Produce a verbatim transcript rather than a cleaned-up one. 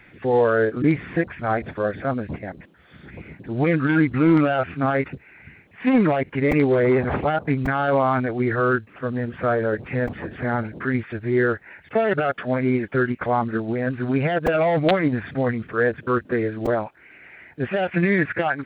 for at least six nights for our summit attempt. The wind really blew last night. Seemed like it anyway, and the flapping nylon that we heard from inside our tents, it sounded pretty severe. It's probably about twenty to thirty kilometer winds, and we had that all morning this morning for Ed's birthday as well. This afternoon it's gotten